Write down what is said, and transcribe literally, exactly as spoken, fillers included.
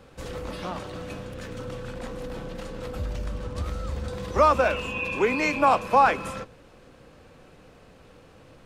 Brothers, we need not fight.